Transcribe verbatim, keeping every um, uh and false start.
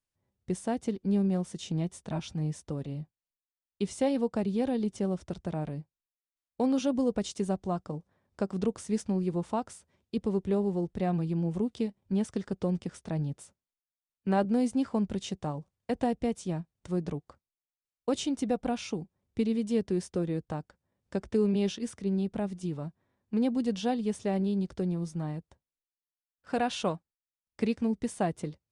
Писатель не умел сочинять страшные истории. И вся его карьера летела в тартарары. Он уже было почти заплакал, как вдруг свистнул его факс и повыплевывал прямо ему в руки несколько тонких страниц. На одной из них он прочитал: «Это опять я, твой друг. Очень тебя прошу, переведи эту историю так, как ты умеешь искренне и правдиво. Мне будет жаль, если о ней никто не узнает». «Хорошо!» — крикнул писатель,